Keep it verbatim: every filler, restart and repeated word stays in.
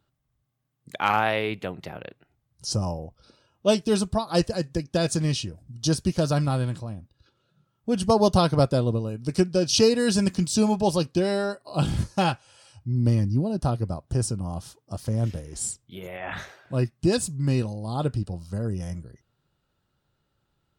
I don't doubt it. So, like, there's a pro. I, th- I think that's an issue just because I'm not in a clan. Which, but we'll talk about that a little bit later. The the shaders and the consumables, like they're, uh, man, you want to talk about pissing off a fan base? Yeah. Like this made a lot of people very angry.